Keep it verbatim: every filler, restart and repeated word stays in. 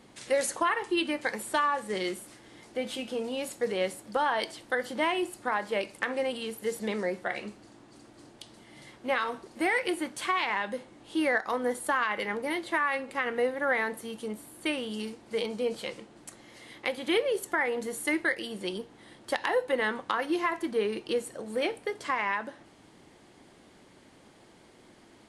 There's quite a few different sizes that you can use for this, but for today's project I'm going to use this memory frame. Now there is a tab here on the side, and I'm going to try and kind of move it around so you can see the indentation. And to do these frames is super easy. To open them, all you have to do is lift the tab